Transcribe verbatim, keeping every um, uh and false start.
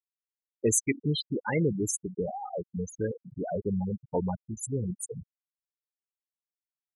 Es gibt nicht die eine Liste der Ereignisse, die allgemein traumatisierend sind.